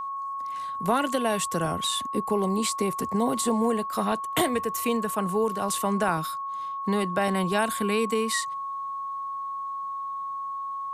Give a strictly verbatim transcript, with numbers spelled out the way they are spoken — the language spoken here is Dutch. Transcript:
Waarde luisteraars, uw columnist heeft het nooit zo moeilijk gehad met het vinden van woorden als vandaag. Nu het bijna een jaar geleden is